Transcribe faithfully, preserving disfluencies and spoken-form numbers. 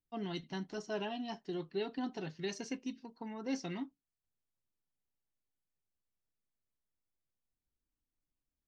no hay tantas arañas, pero creo que no te refieres a ese tipo como de eso, ¿no?